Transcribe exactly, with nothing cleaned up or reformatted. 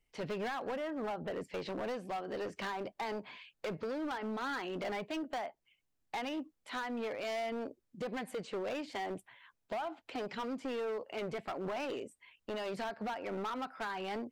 to figure out what is love that is patient, what is love that is kind. And it blew my mind. And I think that anytime you're in different situations, love can come to you in different ways. You know, you talk about your mama crying,